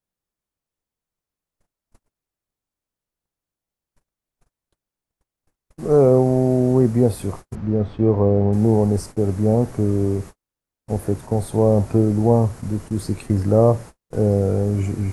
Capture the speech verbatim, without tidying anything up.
Euh, oui, bien sûr. Bien sûr, euh, nous, on espère bien que, en fait, qu'on soit un peu loin de toutes ces crises-là. Euh, je,